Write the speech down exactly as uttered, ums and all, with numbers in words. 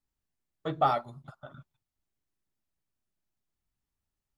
Foi pago.